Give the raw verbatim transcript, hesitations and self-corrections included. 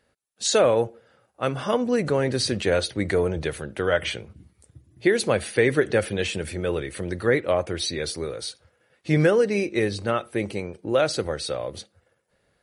So, I'm humbly going to suggest we go in a different direction. Here's my favorite definition of humility from the great author C S Lewis. Humility is not thinking less of ourselves,